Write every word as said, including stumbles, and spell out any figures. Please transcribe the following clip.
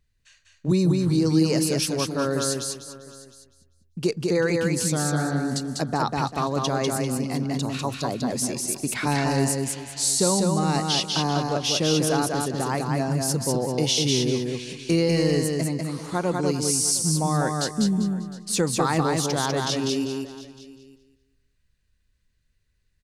We, we really, really, as social, social workers, workers get, get very, very concerned, concerned about, about pathologizing and mental health diagnoses because so, so much of what shows up as a diagnosable issue is an incredibly smart survival strategy